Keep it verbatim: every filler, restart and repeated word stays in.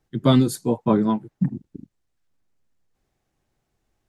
et pas un autre sport, par exemple.